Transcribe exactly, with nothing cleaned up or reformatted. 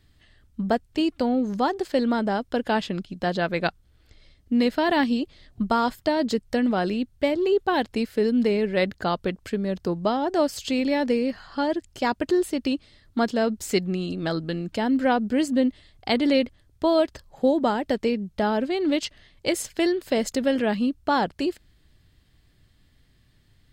ਬੱਤੀ ਤੋਂ ਵੱਧ ਫਿਲਮਾਂ ਦਾ ਪ੍ਰਕਾਸ਼ਨ ਕੀਤਾ ਜਾਵੇਗਾ। ਨਿਫਾ ਰਾਹੀਂ ਬਾਫਟਾ ਜਿੱਤਣ ਵਾਲੀ ਪਹਿਲੀ ਭਾਰਤੀ ਫਿਲਮ ਦੇ ਰੈੱਡ ਕਾਰਪਟ ਪ੍ਰੀਮੀਅਰ ਤੋਂ ਬਾਅਦ ਆਸਟ੍ਰੇਲੀਆ ਦੇ ਹਰ ਕੈਪੀਟਲ ਸਿਟੀ ਮਤਲਬ Sydney, Melbourne, Canberra, Brisbane, Adelaide, Perth, Hobart ਅਤੇ ਡਾਰਵਿਨ ਵਿੱਚ ਇਸ ਫਿਲਮ ਫੈਸਟੀਵਲ ਰਾਹੀਂ ਭਾਰਤੀ